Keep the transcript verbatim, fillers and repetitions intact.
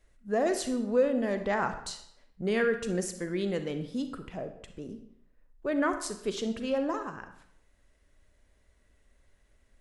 Those who were no doubt nearer to Miss Verena than he could hope to be were not sufficiently alive.